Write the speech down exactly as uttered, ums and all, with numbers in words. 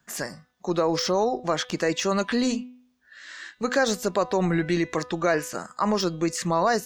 Куда ушел ваш китайчонок Ли? Вы, кажется, потом любили португальца, а может быть, с малайцем.